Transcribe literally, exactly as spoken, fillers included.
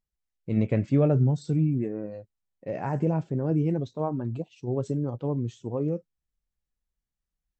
ان كان في ولد مصري آه، آه، قعد يلعب في نوادي هنا، بس طبعا ما نجحش وهو سنه يعتبر مش صغير.